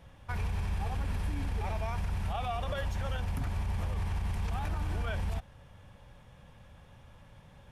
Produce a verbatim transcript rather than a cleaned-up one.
Araba gitsin gidiyor. Araba. Abi arabayı çıkarın.